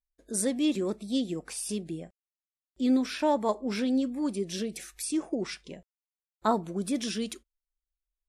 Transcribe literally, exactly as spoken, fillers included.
заберет ее к себе. И Нушаба уже не будет жить в психушке, а будет жить